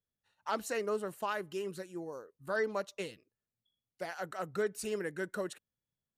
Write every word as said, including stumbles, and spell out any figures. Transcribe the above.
I'm saying those are five games that you were very much in. That a, a good team and a good coach